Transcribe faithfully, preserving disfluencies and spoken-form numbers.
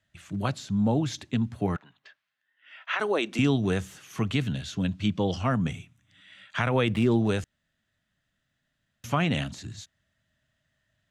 What's most important? How do I deal with forgiveness when people harm me? How do I deal with finances